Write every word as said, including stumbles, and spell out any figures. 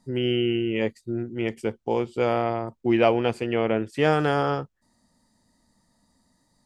Mi ex, mi ex esposa cuidaba a una señora anciana.